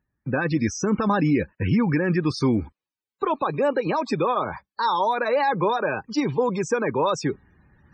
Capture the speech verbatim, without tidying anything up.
Cidade de Santa Maria, Rio Grande do Sul. Propaganda em outdoor. A hora é agora. Divulgue seu negócio.